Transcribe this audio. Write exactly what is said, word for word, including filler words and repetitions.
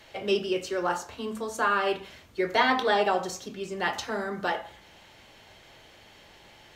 Maybe it's your less painful side, your bad leg, I'll just keep using that term, but